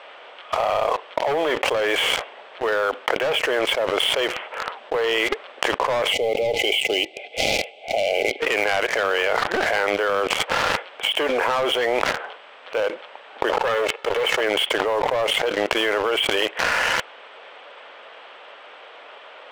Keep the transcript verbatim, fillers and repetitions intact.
uh, only place where pedestrians have a safe way to cross Philadelphia Street uh, in that area. And there's student housing that requires pedestrians to go across heading to the university.